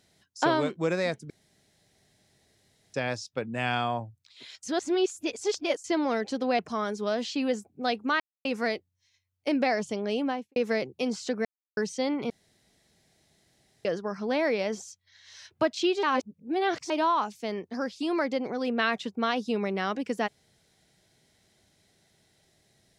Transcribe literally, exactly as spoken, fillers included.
So um, what, what do they have to be? Test, but now. So it's me. It's similar to the way Pons was. She was like my favorite, embarrassingly, my favorite Instagram person. Videos were hilarious, but she just monoxide off, and her humor didn't really match with my humor now because that